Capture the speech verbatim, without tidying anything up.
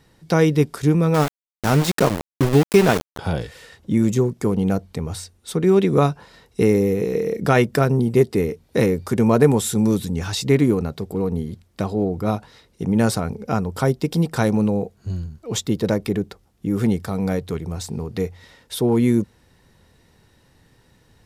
態で車が何時間も動けないという状況になってます。それよりは、えー、外環に出て、えー、車でもスムーズに走れるようなところに行った方が、えー、皆さんあの快適に買い物をしていただけるというふうに考えておりますので、そういう